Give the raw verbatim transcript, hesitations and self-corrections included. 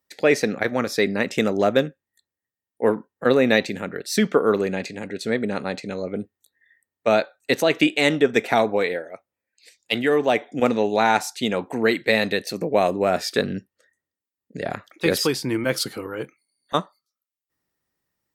place in, I want to say nineteen eleven or early nineteen hundreds, super early nineteen hundreds, so maybe not nineteen eleven, but it's like the end of the cowboy era. And you're like one of the last, you know, great bandits of the Wild West. And yeah. It takes just, place in New Mexico, right? Huh?